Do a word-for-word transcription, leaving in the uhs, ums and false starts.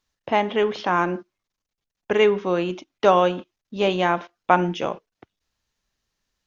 Penrhiwllan, briwfwyd, doi, ieuaf, banjo.